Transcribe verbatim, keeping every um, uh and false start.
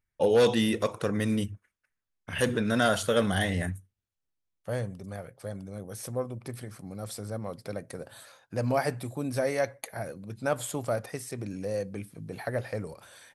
قواضي اكتر مني، احب ان انا اشتغل معاه يعني. فاهم دماغك فاهم دماغك، بس برضو بتفرق في المنافسة زي ما قلت لك كده. لما واحد تكون زيك ه- بتنافسه، فهتحس بال... بال... بالحاجة الحلوة.